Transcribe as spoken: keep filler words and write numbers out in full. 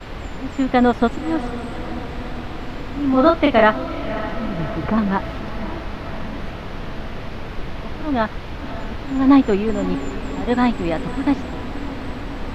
中華の卒業式に戻ってから時間が。ところが時間がないというのにアルバイトや友達